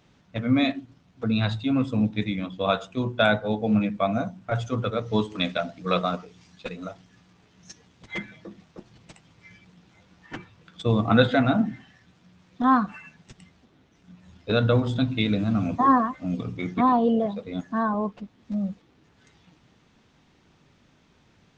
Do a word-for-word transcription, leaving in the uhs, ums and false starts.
எப்பவுமே இப்போ நீங்கள் ஹெச்டிஎம்எல் உங்களுக்கு தெரியும். So H two take open பண்ணியிருப்பாங்க, ஹெச் டூ டேக்கை க்ளோஸ் பண்ணியிருக்காங்க. இவ்வளோதான் இது. சரிங்களா? ஸோ அண்டர்ஸ்டாண்டா? ஏதாவது டவுட்ஸ்னா கேளுங்க, நம்ம உங்களுக்கு சரியா? ஓகே.